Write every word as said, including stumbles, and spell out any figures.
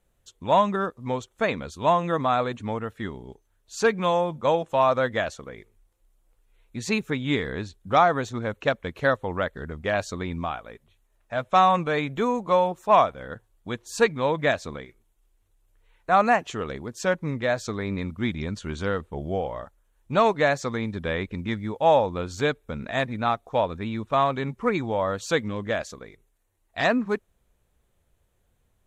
Longer, most famous longer mileage motor fuel, Signal Go Farther gasoline. You see, for years, drivers who have kept a careful record of gasoline mileage have found they do go farther with Signal gasoline. Now, naturally, with certain gasoline ingredients reserved for war, no gasoline today can give you all the zip and anti-knock quality you found in pre-war Signal gasoline, and which